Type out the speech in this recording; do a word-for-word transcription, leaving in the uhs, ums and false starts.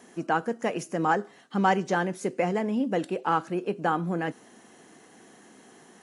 की ताकत का इस्तेमाल हमारी जानिब से पहला नहीं बल्कि आखिरी इकदाम होना